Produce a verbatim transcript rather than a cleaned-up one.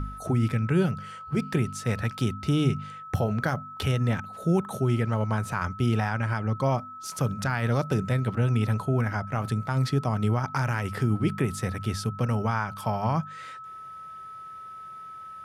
คุยกันเรื่องวิกฤตเศรษฐกิจที่ผมกับเคนเนี่ยพูดคุยกันมาประมาณสามปีแล้วนะครับแล้วก็สนใจแล้วก็ตื่นเต้นกับเรื่องนี้ทั้งคู่นะครับเราจึงตั้งชื่อตอนนี้ว่าอะไรคือวิกฤตเศรษฐกิจซูเปอร์โนวาขอ